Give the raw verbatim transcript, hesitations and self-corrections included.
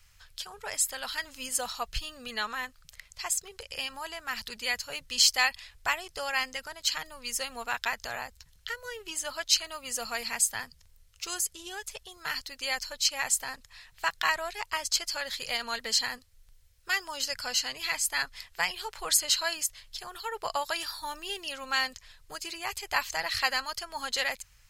که اون رو اصطلاحاً ویزا هاپینگ مینامند، تصمیم به اعمال محدودیت‌های بیشتر برای دارندگان چند نوع ویزای موقت دارد. اما این ویزاها چه نوع ویزاهایی هستند؟ جزئیات این محدودیت‌ها چی هستند و قراره از چه تاریخی اعمال بشن؟ من مژده کاشانی هستم و اینها پرسش‌هایی است که اونها رو با آقای حامی نیرومند، مدیریت دفتر خدمات مهاجرتی